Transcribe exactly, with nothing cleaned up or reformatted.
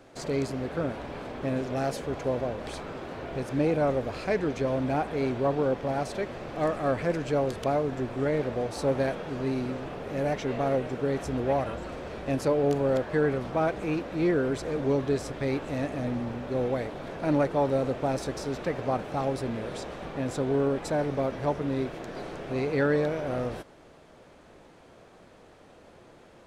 Stays in the current, and it lasts for twelve hours. It's made out of a hydrogel, not a rubber or plastic. Our, our hydrogel is biodegradable, so that the it actually biodegrades in the water. And so over a period of about eight years, it will dissipate and, and go away. Unlike all the other plastics, it take about a thousand years. And so we're excited about helping the, the area of